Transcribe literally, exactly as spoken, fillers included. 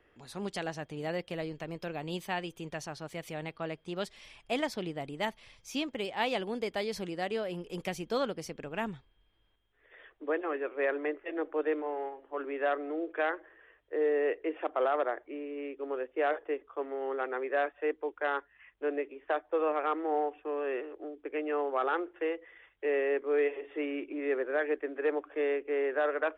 pues son muchas las actividades que el Ayuntamiento organiza, distintas asociaciones, colectivos, es la solidaridad. Siempre hay algún detalle solidario en, en casi todo lo que se programa. Bueno, realmente no podemos olvidar nunca eh, esa palabra. Y como decía antes, como la Navidad es época donde quizás todos hagamos eh, un pequeño balance, eh, pues y, y de verdad que tendremos que, que dar gracias